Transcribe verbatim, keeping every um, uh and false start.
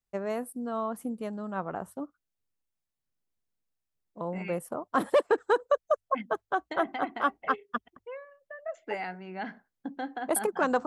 ¿Te ves no sintiendo un abrazo o un Sí. beso? No sé, amiga. Es que cuando